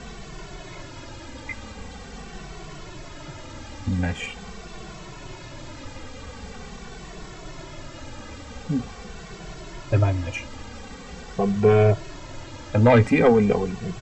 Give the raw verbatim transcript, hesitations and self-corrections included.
ماشي. تمام ماشي. طب الاي تي او ال او ال